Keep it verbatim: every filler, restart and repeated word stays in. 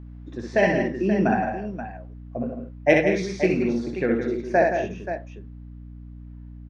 to send an email on every single security exception.